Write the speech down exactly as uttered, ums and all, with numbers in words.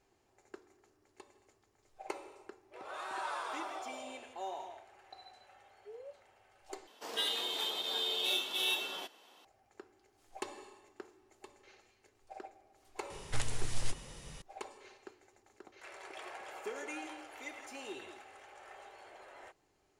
fifteen all. thirty fifteen.